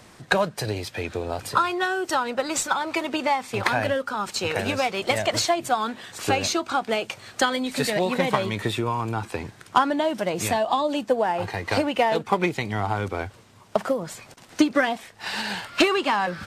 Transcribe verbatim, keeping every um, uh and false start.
God to these people, Lottie. I know, darling, but listen, I'm going to be there for you. Okay. I'm going to look after you. Okay, Are you ready? Let's yeah, get the shades on, face your public. Darling, you can Just do it. Just walk in front of me because you are nothing. I'm a nobody, yeah. so I'll lead the way. Okay, go. Here we go. They'll probably think you're a hobo. Of course. Deep breath. Here we go.